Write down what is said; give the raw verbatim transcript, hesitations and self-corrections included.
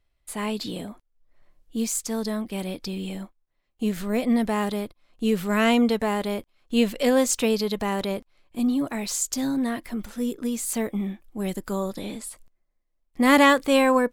Inside you, you still don't get it, do you? You've written about it, you've rhymed about it, you've illustrated about it, and you are still not completely certain where the gold is. Not out there where